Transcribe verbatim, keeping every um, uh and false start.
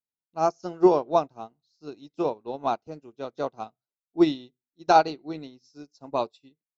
拉圣若望堂是一座罗马天主教教堂，位于意大利威尼斯城堡区。